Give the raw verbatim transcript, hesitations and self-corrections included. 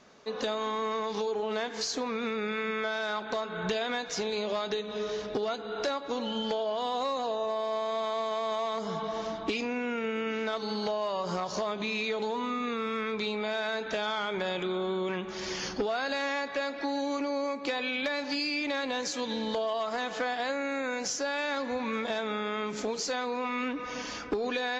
تنظر نفس ما قدمت لغد واتقوا الله إن الله خبير بما تعملون ولا تكونوا كالذين نسوا الله فأنساهم أنفسهم أولئك